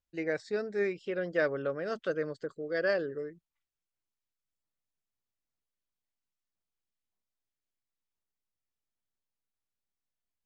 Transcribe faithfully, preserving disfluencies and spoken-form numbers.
Obligación te dijeron ya, por lo menos tratemos de jugar algo.